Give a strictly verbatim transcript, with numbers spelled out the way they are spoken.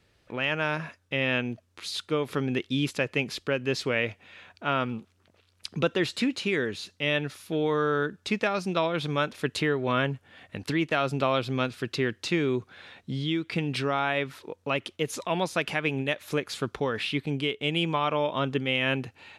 Atlanta and go from the east, I think, spread this way. Um, but there's two tiers, and for two thousand dollars a month for tier one and three thousand dollars a month for tier two, you can drive, like, it's almost like having Netflix for Porsche. You can get any model on demand